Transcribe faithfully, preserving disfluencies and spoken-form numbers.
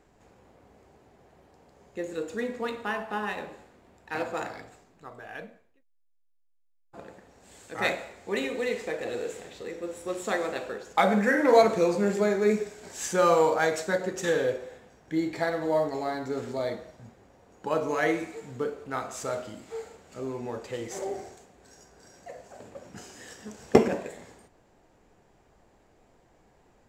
Gives it a three point five five out of five. Not bad. Whatever. Okay, right. what do you what do you expect out of this? Actually, let's let's talk about that first. I've been drinking a lot of Pilsners lately, so I expect it to be kind of along the lines of like Bud Light, but not sucky. A little more tasty.